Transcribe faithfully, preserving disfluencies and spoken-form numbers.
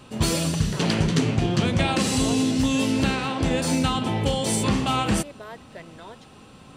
बात कन्नौज